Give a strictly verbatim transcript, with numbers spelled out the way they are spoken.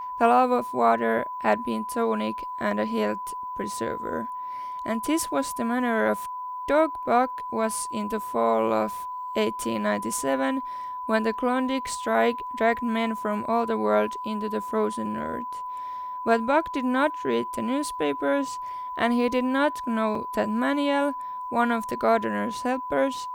The love of water had been tonic and a health preserver, and this was the manner of Dog Buck was in the fall of eighteen ninety-seven, when the Klondike strike dragged men from all the world into the frozen earth. But Buck did not read the newspapers, and he did not know that Maniel, one of the gardener's helpers,